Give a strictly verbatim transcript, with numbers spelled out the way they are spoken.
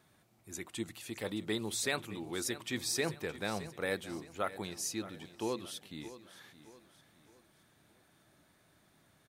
Executive que fica ali bem no centro do Executive Center, né? Um prédio já conhecido de todos que